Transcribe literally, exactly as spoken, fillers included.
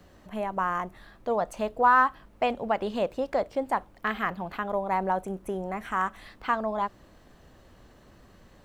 พยาบาลตรวจเช็คว่าเป็นอุบัติเหตุที่เกิดขึ้นจากอาหารของทางโรงแรมเราจริงๆนะคะทางโรงแรม